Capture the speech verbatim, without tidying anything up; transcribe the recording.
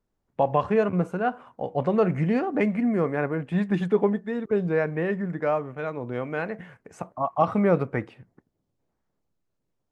Ba- bakıyorum mesela o- adamlar gülüyor, ben gülmüyorum yani, böyle hiç de, hiç de komik değil bence yani, neye güldük abi falan oluyorum yani. Sa- a- akmıyordu pek.